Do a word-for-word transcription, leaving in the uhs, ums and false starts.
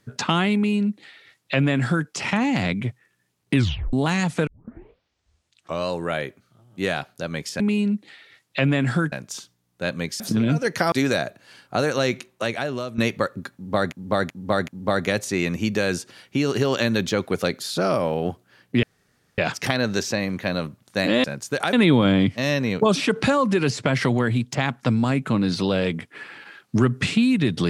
timing, and then her tag is laugh at. Oh, right. Yeah, that makes sense. I mean, and then her that makes sense. Mm-hmm. Other comics do that. Other like like I love Nate Bar, Bar, Bar, Bar, Bargatze, and he does he'll he'll end a joke with like so. Yeah, yeah. It's kind of the same kind of thing. Eh, sense. I, anyway, anyway. Well, Chappelle did a special where he tapped the mic on his leg repeatedly.